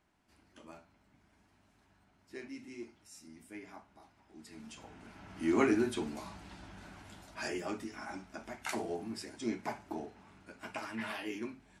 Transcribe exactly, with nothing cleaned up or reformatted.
咁啊，即係呢啲是非黑白好清楚嘅。如果你都仲話係有啲眼不過咁，成日中意不過啊，但係咁。